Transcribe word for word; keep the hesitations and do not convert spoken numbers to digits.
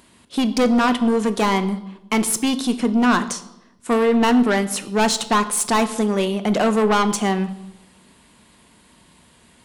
He did not move again, and speak he could not, for remembrance rushed back stiflingly and overwhelmed him.